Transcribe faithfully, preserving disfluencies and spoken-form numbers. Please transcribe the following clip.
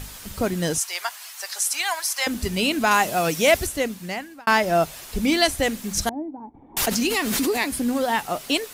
koordinerede stemmer. Så Christina, hun stemte den ene vej, og Jeppe stemte den anden vej, og Camilla stemte den tredje vej. Og de, de kunne ikke engang finde ud af at ind